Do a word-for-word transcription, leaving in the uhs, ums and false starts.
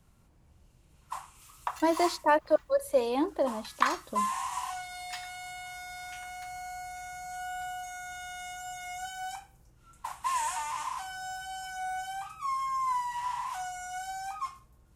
Mas a estátua, você entra na estátua?